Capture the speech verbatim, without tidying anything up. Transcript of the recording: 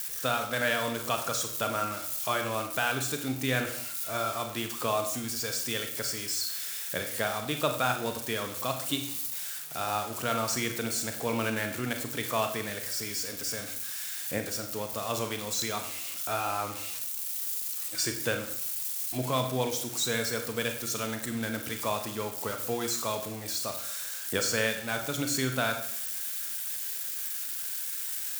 Venäjä on nyt katkaissut tämän ainoan päällystetyn tien ää, Avdiivkaan fyysisesti, eli siis eli Avdiivkan päähuoltotie on katki. Ää, Ukraina on siirtänyt sinne kolmannen rynnäkköprikaatin, eli siis entisen, entisen tuota Azovin osia. Ää, sitten mukaan puolustukseen sieltä on vedetty sata kymmenen prikaatin joukkoja pois kaupungista. Ja se näyttäisi nyt siltä, että